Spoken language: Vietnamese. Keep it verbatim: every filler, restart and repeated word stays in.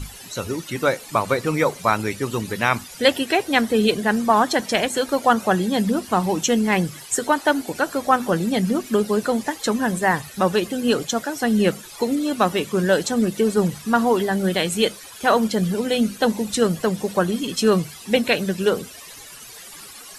sở hữu trí tuệ, bảo vệ thương hiệu và người tiêu dùng Việt Nam. Lễ ký kết nhằm thể hiện gắn bó chặt chẽ giữa cơ quan quản lý nhà nước và hội chuyên ngành, sự quan tâm của các cơ quan quản lý nhà nước đối với công tác chống hàng giả, bảo vệ thương hiệu cho các doanh nghiệp cũng như bảo vệ quyền lợi cho người tiêu dùng mà hội là người đại diện. Theo ông Trần Hữu Linh, Tổng cục trưởng Tổng cục Quản lý thị trường, bên cạnh lực lượng